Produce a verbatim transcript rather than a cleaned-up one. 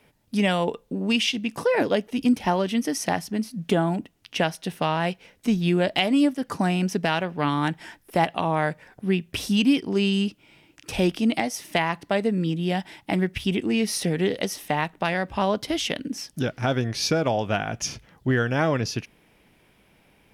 you know, we should be clear, like the intelligence assessments don't justify the U S any of the claims about Iran that are repeatedly taken as fact by the media and repeatedly asserted as fact by our politicians. Yeah, having said all that, we are now in a situation